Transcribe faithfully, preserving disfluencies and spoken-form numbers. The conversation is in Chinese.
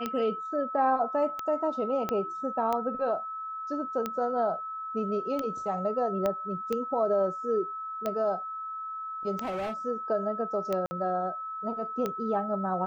也可以吃到，在在大学面也可以吃到这个，就是真正的你你，因为你讲那个你的你进货的是那个原材料是跟那个周杰伦的那个店一样的嘛，完